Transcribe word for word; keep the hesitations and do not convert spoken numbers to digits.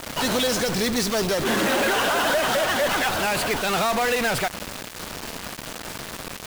खुले इसका three piece बन जाता, ना इसकी तनख्वाह बढ़ रही ना इसका।